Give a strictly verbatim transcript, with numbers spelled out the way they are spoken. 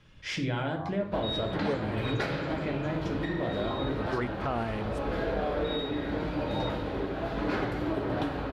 शियाळ्यांतल्या पावसाचो गरजेचो तेन्ना केन्नाय चुकी बाजारा कडेन ग्रेट टायम्स